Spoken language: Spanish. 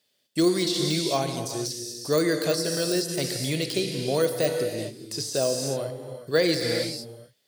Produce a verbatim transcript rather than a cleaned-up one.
You'll reach new audiences, grow your customer list, and communicate more effectively to sell more, raise more.